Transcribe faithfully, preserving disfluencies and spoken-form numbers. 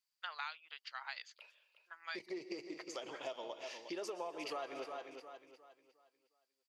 allow you to drive. And I'm like, because I don't have a. He doesn't want me driving. driving, driving, driving, driving.